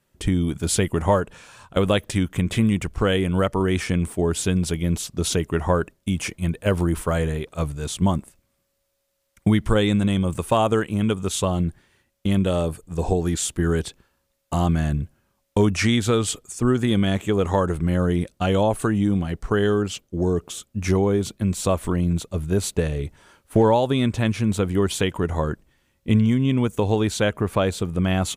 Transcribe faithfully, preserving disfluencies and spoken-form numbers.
to the Sacred Heart. I would like to continue to pray in reparation for sins against the Sacred Heart each and every Friday of this month. We pray in the name of the Father, and of the Son, and of the Holy Spirit. Amen. O Jesus, through the Immaculate Heart of Mary, I offer you my prayers, works, joys, and sufferings of this day, for all the intentions of your Sacred Heart, in union with the holy sacrifice of the Mass